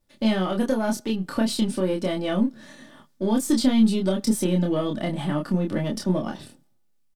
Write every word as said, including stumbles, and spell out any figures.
Now, I've got the last big question for you, Danielle. What's the change you'd like to see in the world and how can we bring it to life?